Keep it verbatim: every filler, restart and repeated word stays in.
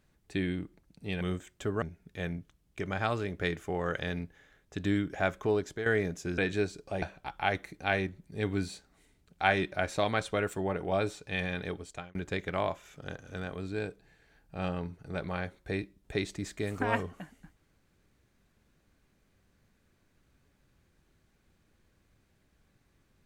to, you know, move to rent and get my housing paid for and to do, have cool experiences. It just like, I, I, it was, I, I saw my sweater for what it was, and it was time to take it off. And that was it. Um, and let my pa- pasty skin glow.